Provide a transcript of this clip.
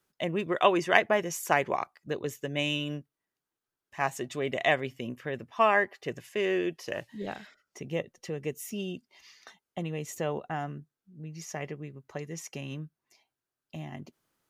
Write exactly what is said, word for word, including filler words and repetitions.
and we were always right by the sidewalk that was the main passageway to everything, for the park, to the food, to yeah. to get to a good seat. Anyway, so um, we decided we would play this game, and